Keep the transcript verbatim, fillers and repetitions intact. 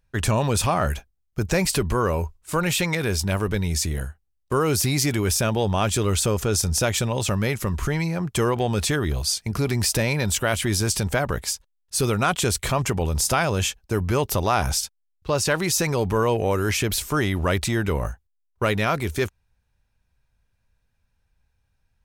Home was hard, but thanks to Burrow, furnishing it has never been easier. Burrow's easy-to-assemble modular sofas and sectionals are made from premium, durable materials, including stain and scratch-resistant fabrics. So they're not just comfortable and stylish, they're built to last. Plus, every single Burrow order ships free right to your door. Right now, get fifty